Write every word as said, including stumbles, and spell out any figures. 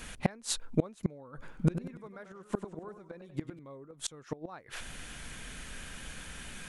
Hence, once more, the need of a measure for the worth of any given mode of social life.